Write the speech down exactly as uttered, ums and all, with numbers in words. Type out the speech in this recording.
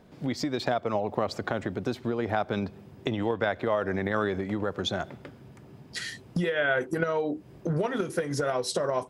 We see this happen all across the country, but this really happened in your backyard in an area that you represent. Yeah, you know, one of the things that I'll start off